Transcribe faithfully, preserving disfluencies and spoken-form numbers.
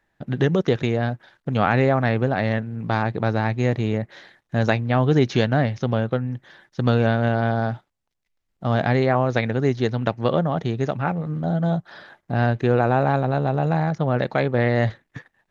Đến đến bữa tiệc thì à, con nhỏ Adele này với lại bà bà già kia thì à, giành nhau cái dây chuyền đấy, xong rồi con xong rồi à, rồi Adele giành được cái dây chuyền xong đập vỡ nó thì cái giọng hát nó, nó à, kiểu là la la la la la la la xong rồi lại quay về